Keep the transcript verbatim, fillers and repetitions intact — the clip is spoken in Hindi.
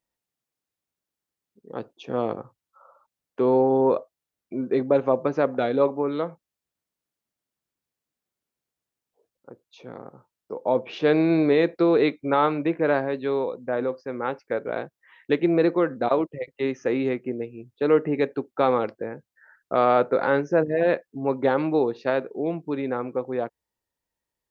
अच्छा, तो एक बार वापस से आप डायलॉग बोलना। अच्छा, तो ऑप्शन में तो एक नाम दिख रहा है जो डायलॉग से मैच कर रहा है, लेकिन मेरे को डाउट है कि सही है कि नहीं। चलो ठीक है, तुक्का मारते हैं। अ, तो आंसर है मोगैम्बो, शायद ओमपुरी नाम का कोई